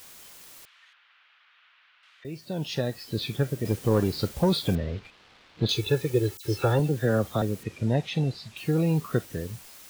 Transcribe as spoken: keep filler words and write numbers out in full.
Based on checks the certificate authority is supposed to make, the certificate is designed to verify that the connection is securely encrypted